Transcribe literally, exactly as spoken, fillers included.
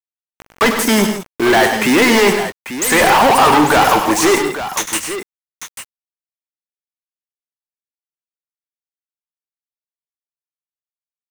baki lafiyayye sai a hau a ruga a guje.